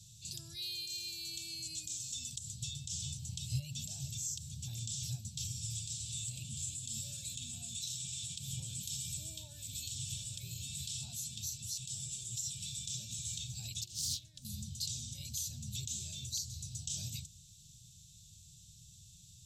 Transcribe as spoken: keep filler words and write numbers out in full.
Three. Hey guys, I'm Cupcake. Thank you very much for forty-three awesome subscribers. But I deserve to make some videos. But